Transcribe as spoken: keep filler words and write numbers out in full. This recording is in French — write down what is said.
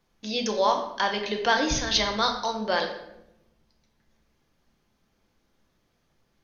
Pied droit avec le Paris Saint-Germain Handball.